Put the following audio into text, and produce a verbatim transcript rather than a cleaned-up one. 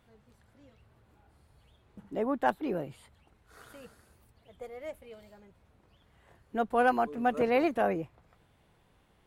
Frío. ¿Le gusta frío eso? Sí, el tereré es frío únicamente. ¿No podemos tomar tereré todavía?